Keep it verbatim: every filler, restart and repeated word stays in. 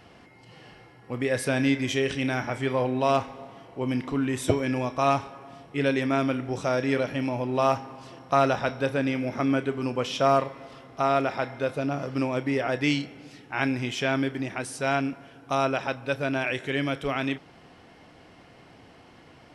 وبأسانيد شيخنا حفظه الله ومن كل سوء وقاه إلى الإمام البخاري رحمه الله قال: حدثني محمد بن بشار قال حدثنا ابن أبي عدي عن هشام بن حسان قال حدثنا عكرمة عن